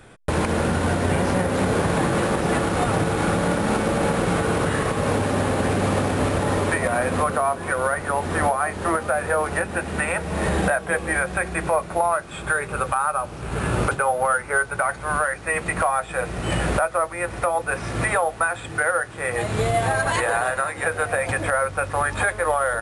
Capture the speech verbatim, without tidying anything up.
Look off to your right, you'll see behind Suicide Hill gets its name. That fifty to sixty foot plunge straight to the bottom. But don't worry, here at the docks we're very safety cautious. That's why we installed this steel mesh barricade. Yeah, I know you guys are thinking, Travis, that's only chicken wire.